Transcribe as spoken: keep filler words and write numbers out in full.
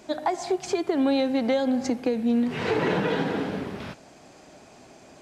Asphyxié tellement il y avait d'air dans cette cabine.